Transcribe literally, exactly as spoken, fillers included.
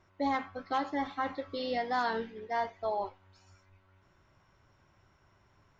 We have forgotten how to be alone in our thoughts.